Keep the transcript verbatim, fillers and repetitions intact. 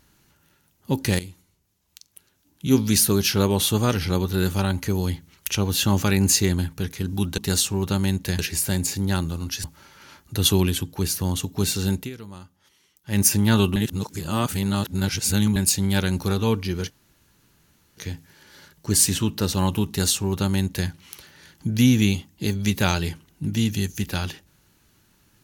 Ok, io ho visto che ce la posso fare, ce la potete fare anche voi, ce la possiamo fare insieme, perché il Buddha assolutamente ci sta insegnando, non ci siamo da soli su questo, su questo sentiero, ma ha insegnato fino a necessario insegnare ancora ad oggi, perché questi sutta sono tutti assolutamente vivi e vitali, vivi e vitali.